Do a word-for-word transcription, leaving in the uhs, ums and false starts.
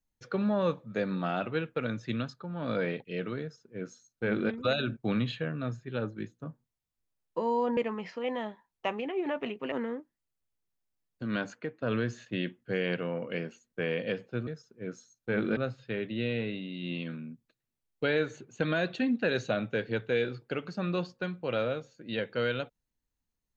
Es como de Marvel, pero en sí no es como de héroes. Es, es, es la Mm. del Punisher, no sé si la has visto. Oh, pero me suena. ¿También hay una película o no? Se me hace que tal vez sí, pero este, este es, es de la serie y mm, pues se me ha hecho interesante, fíjate, es- creo que son dos temporadas y acabé la